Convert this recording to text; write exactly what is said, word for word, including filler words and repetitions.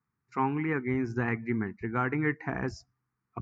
strongly against the agreement, regarding it as a